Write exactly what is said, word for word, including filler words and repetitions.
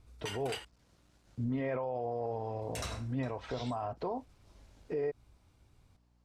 boh, mi ero, mi ero fermato e